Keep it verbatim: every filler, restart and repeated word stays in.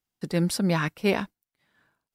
til dem, som jeg har kær.